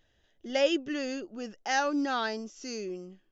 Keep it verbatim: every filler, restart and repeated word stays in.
Lay blue with L nine soon.